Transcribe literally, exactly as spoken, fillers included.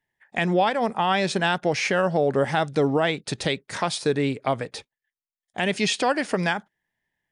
And why don't I, as an Apple shareholder, have the right to take custody of it? And if you started from that